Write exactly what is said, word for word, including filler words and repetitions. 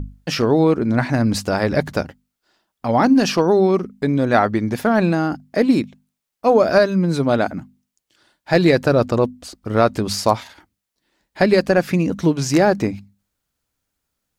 شعور إنه نحن بنستاهل أكتر، أو عندنا شعور إنه اللي عم يندفع لنا قليل أو أقل من زملائنا. هل يا ترى طلبت الراتب الصح؟ هل يا ترى فيني أطلب زيادة؟